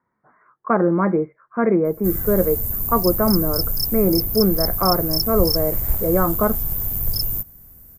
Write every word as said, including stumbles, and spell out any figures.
Karl Madis, Harri ja Tiit Kõrvits, Agu Tammeorg, Meelis Pundler, Aarne Saluveer ja Jaan Karp